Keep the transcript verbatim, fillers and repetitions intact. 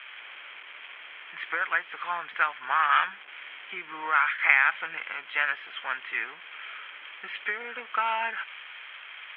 And Spirit likes to call himself Mom, Hebrew Rachaf, in Genesis one two. The Spirit of God